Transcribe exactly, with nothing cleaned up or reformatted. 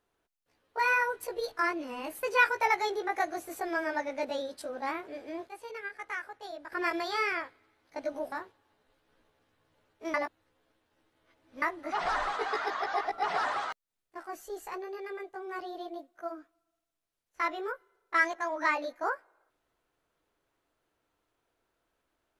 Well, to be honest, sadya ko talaga hindi magkagusto sa mga magaganda yung itsura. Mm-mm, kasi nakakatakot eh. Baka mamaya, kadugo ka. Mm, alam. Nag. Ako sis, ano na naman tong naririnig ko? Sabi mo, pangit ang ugali ko?